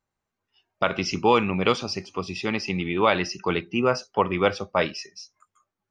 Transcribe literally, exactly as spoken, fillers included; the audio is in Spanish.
Participó en numerosas exposiciones individuales y colectivas por diversos países.